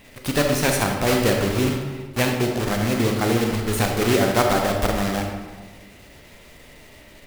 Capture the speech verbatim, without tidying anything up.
kita bisa sampai jatuhin yang ukurannya dua kali lebih besar. Jadi anggap ada permainan